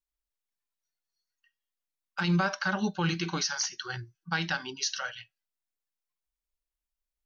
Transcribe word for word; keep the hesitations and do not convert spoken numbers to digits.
Hainbat kargu politiko izan zituen, baita ministro ere.